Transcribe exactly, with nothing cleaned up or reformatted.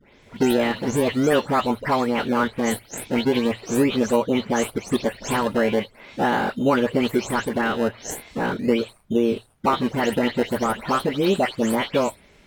We, uh, we have no problem calling out nonsense and giving us reasonable insights to keep us calibrated. Uh, one of the things we talked about was um, the, the oftentimes benefits of autophagy. That's the natural